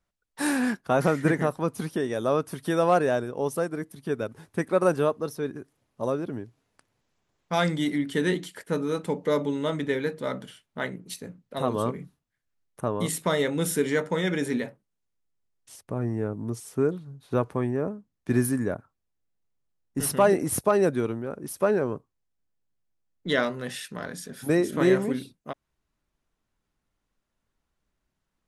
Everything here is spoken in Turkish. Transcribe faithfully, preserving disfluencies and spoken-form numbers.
Kankam direkt aklıma Türkiye geldi ama Türkiye'de var yani. Olsaydı direkt Türkiye'den. Tekrardan cevapları söyle alabilir miyim? Hangi ülkede iki kıtada da toprağı bulunan bir devlet vardır? Hangi işte anladım Tamam. soruyu. Tamam. İspanya, Mısır, Japonya, Brezilya. İspanya, Mısır, Japonya, Brezilya. Hı hı. İspanya, İspanya diyorum ya. İspanya mı? Yanlış maalesef. Ne İspanya full neymiş?